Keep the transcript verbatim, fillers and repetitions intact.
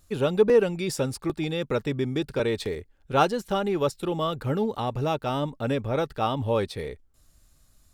રંગબેરંગી સંસ્કૃતિને પ્રતિબિંબિત કરે છે, રાજસ્થાની વસ્ત્રોમાં ઘણું આભલાકામ અને ભરતકામ હોય છે.